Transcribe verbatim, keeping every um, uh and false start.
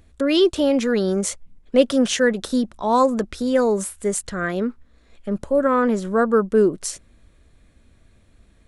three tangerines, making sure to keep all the peels this time, and put on his rubber boots.